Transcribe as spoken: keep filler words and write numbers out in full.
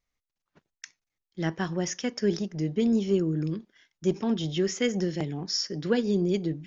La paroisse catholique de Bénivay-Ollon dépend du diocèse de Valence, doyenné de